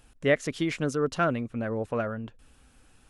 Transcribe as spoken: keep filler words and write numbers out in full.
The executioners are returning from their awful errand.